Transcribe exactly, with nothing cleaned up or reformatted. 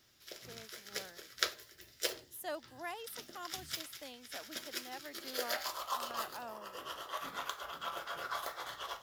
His word. So grace accomplishes things that we could never do on our own.